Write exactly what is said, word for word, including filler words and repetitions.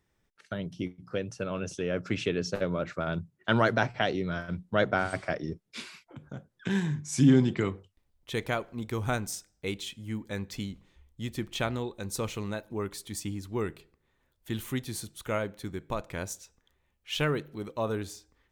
Thank you, Quinton. Honestly, I appreciate it so much, man. And right back at you, man. Right back at you. See you, Nico. Check out Nico Hunt, H U N T, YouTube channel and social networks to see his work. Feel free to subscribe to the podcast, share it with others